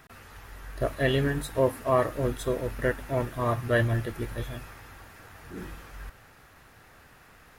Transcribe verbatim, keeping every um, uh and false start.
The elements of R also operate on R by multiplication.